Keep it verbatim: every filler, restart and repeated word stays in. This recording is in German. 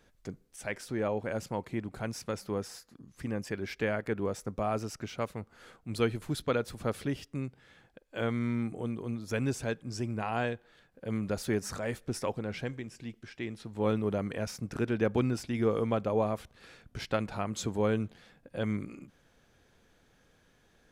dann zeigst du ja auch erstmal, okay, du kannst was, du hast finanzielle Stärke, du hast eine Basis geschaffen, um solche Fußballer zu verpflichten ähm, und, und sendest halt ein Signal, ähm, dass du jetzt reif bist, auch in der Champions League bestehen zu wollen oder im ersten Drittel der Bundesliga immer dauerhaft Bestand haben zu wollen. Ähm,